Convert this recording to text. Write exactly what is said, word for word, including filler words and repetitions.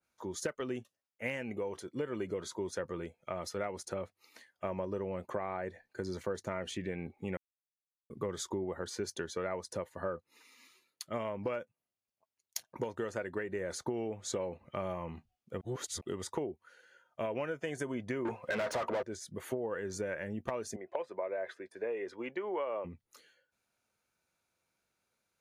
school separately and go to literally go to school separately. Uh, so that was tough. Um, my little one cried because it was the first time she didn't, you know, go to school with her sister. So that was tough for her. Um, but both girls had a great day at school. So um, it was, it was cool. Uh, one of the things that we do, and I talked about this before, is that, and you probably see me post about it actually today, is we do um,